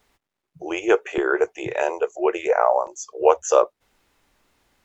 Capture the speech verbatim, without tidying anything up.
Lee appeared at the end of Woody Allen's What's Up?